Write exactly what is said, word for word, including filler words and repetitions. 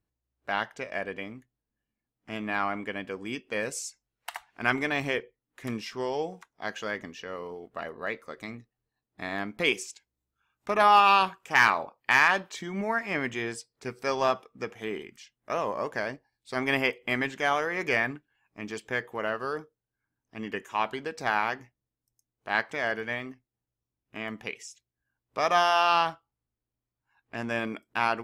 back to editing, and now I'm going to delete this, and I'm going to hit Control, actually I can show by right-clicking, and paste. Ta-da! Cow. Add two more images to fill up the page. Oh, okay. So I'm going to hit Image Gallery again, and just pick whatever. I need to copy the tag, back to editing, and paste. Ta-da! And then add